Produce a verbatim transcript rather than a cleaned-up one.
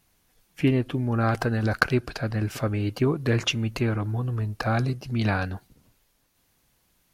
Viene tumulata nella cripta del Famedio del Cimitero Monumentale di Milano.